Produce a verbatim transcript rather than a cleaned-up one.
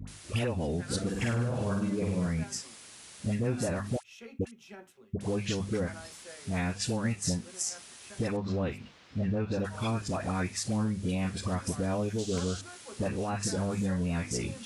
handholds of the terminal or medium range, and those that are avoid your drift, as for instance, Devil's Lake, and those that are caused by ice forming dams across the valley of the river that lasted only during the Ice Age.